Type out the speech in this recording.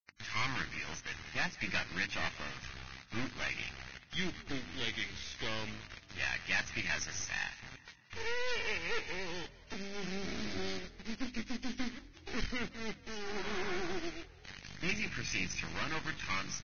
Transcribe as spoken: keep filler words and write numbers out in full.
Tom reveals that Gatsby got rich off of bootlegging. You bootlegging scum. Yeah, Gatsby has a sack. Daisy proceeds to run over Tom's